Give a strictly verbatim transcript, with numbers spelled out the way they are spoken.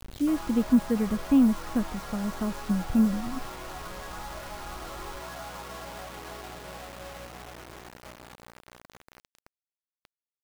She used to be considered a famous cook as far as Halston opinion went.